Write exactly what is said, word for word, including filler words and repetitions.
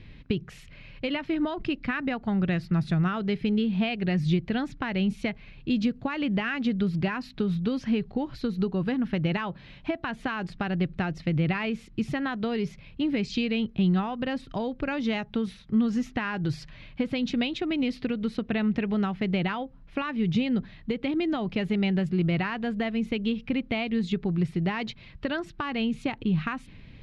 Pix. Ele afirmou que cabe ao Congresso Nacional definir regras de transparência e de qualidade dos gastos dos recursos do governo federal repassados para deputados federais e senadores investirem em obras ou projetos nos estados. Recentemente, o ministro do Supremo Tribunal Federal, Flávio Dino, determinou que as emendas liberadas devem seguir critérios de publicidade, transparência e rastreamento.